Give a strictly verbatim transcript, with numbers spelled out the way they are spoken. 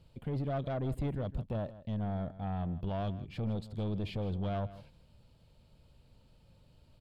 Crazy Dog Audio Theater. I'll put that in our um, blog show notes to go with the show as well.